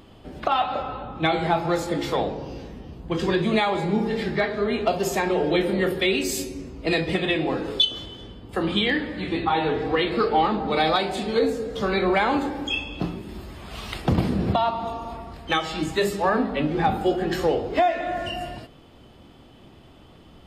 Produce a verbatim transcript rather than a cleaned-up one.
Stop. Now you have wrist control. What you want to do now is move the trajectory of the sandal away from your face and then pivot inward. From here, you can either break her arm. What I like to do is turn it around. Pop. Now she's disarmed and you have full control. Hey!